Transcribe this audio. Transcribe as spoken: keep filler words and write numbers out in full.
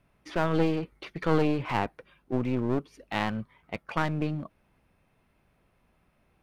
This family typically have woody roots and a climbing